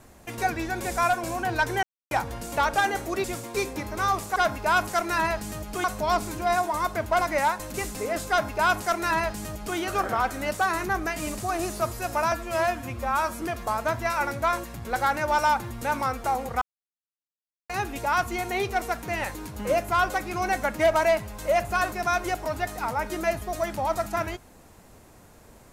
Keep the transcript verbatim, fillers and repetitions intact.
Reason के कारण उन्होंने लगने दिया। टाटा ने पूरी की कितना उसका विकास करना है, तो कॉस्ट जो है वहां पे बढ़ गया कि देश का विकास करना है। तो ये जो राजनेता है ना, मैं इनको ही सबसे बड़ा जो है विकास में बाधक या अड़ंगा लगाने वाला मैं मानता हूँ। विकास ये नहीं कर सकते हैं। एक साल तक इन्होंने गड्ढे भरे, एक साल के बाद ये प्रोजेक्ट, हालांकि मैं इसको कोई बहुत अच्छा नहीं